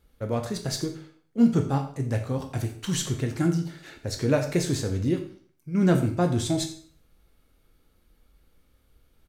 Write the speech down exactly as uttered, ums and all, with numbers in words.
collaboratrice, parce qu'on ne peut pas être d'accord avec tout ce que quelqu'un dit. Parce que là, qu'est-ce que ça veut dire? Nous n'avons pas de sens